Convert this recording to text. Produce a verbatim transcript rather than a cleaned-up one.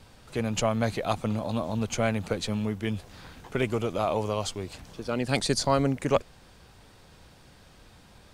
Get in and try and make it happen on the, on the training pitch, and we've been pretty good at that over the last week. Cheers, Danny. Thanks for your time and good luck.